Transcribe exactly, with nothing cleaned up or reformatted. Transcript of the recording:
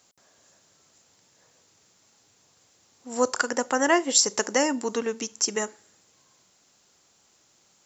вот когда понравишься тогда и буду любить тебя